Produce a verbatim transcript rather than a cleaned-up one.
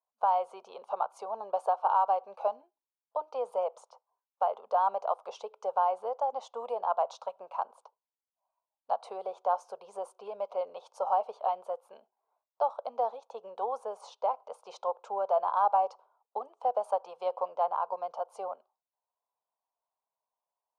weil sie die Informationen besser verarbeiten können, und dir selbst, weil du damit auf geschickte Weise deine Studienarbeit strecken kannst. Natürlich darfst du dieses Stilmittel nicht zu häufig einsetzen, doch in der richtigen Dosis stärkt es die Struktur deiner Arbeit und verbessert die Wirkung deiner Argumentation.